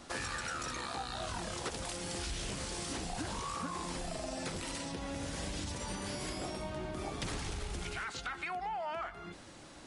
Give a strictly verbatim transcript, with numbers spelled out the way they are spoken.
Just a few more.